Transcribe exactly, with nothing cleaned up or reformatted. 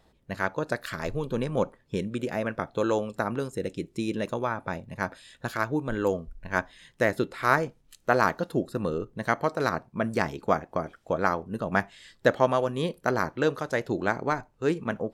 นะครับก็จะขายหุ้นตัวนี้หมดเห็น บี ดี ไอ มันปรับตัวลงตามเรื่องเศรษฐกิจจีนอะไรก็ว่าไปนะครับราคาหุ้นมันลงนะครับแต่สุดท้ายตลาดก็ถูกเสมอนะครับเพราะตลาดมันใหญ่กว่ากว่ากว่าเรานึกออกไหมแต่พอมาวันนี้ตลาดเริ่มเข้าใจถูกแล้วว่าเฮ้ยมันโอ